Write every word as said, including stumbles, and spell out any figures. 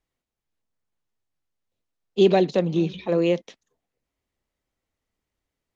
ايه بقى اللي بتعمليه في الحلويات؟